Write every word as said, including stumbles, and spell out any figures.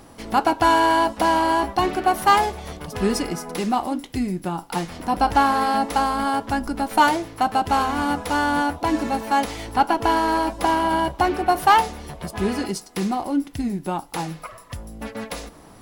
Ba, ba, ba, ba, Banküberfall. Das Böse ist immer und überall. Ba, ba, ba, ba, Banküberfall. Ba, ba, ba, ba, Banküberfall. Ba, ba, ba, ba, Banküberfall. Das Böse ist immer und überall.